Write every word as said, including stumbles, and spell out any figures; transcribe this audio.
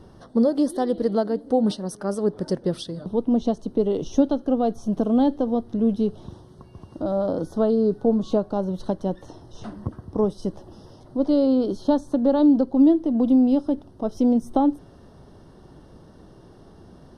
Многие стали предлагать помощь, рассказывают потерпевшие. Вот мы сейчас теперь счет открывать с интернета, вот люди э, свои помощи оказывать хотят, просят. Вот и сейчас собираем документы, будем ехать по всем инстанциям.